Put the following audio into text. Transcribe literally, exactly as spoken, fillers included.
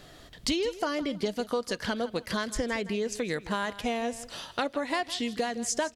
Do you find it difficult to come up with content ideas for your podcast? Or perhaps you've gotten stuck